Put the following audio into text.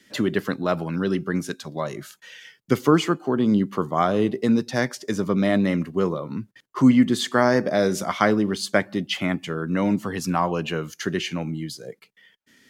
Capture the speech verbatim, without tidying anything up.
to a different level and really brings it to life. The first recording you provide in the text is of a man named Willem, who you describe as a highly respected chanter known for his knowledge of traditional music.